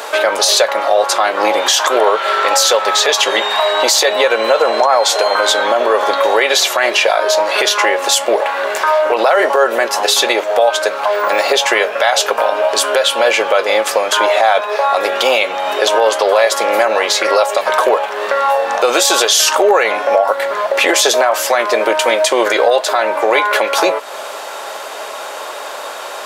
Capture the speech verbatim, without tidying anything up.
become the second all-time leading scorer in Celtics history, he set yet another milestone as a member of the greatest franchise in the history of the sport. What Larry Bird meant to the city of Boston and the history of basketball is best measured by the influence he had on the game, as well as the lasting memories he left on the court. Though this is a scoring mark, Pierce is now flanked in between two of the all-time great complete